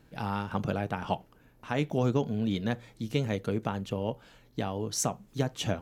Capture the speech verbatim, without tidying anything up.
啊坎培拉大學喺過去嗰五年咧，已經係舉辦咗有十一場